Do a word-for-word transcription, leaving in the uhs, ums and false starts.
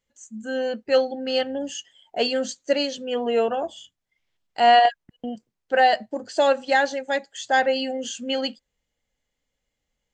de pelo menos aí uns três mil euros, para, porque só a viagem vai-te custar aí uns mil e